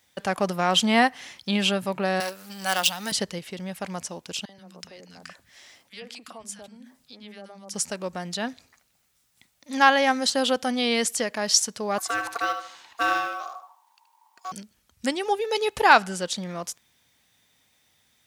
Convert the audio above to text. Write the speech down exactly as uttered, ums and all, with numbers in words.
tak odważnie i że w ogóle narażamy się tej firmie farmaceutycznej, no bo to jednak wielki koncern i nie wiadomo, co z tego będzie. No ale ja myślę, że to nie jest jakaś sytuacja, w której my nie mówimy nieprawdy, zacznijmy od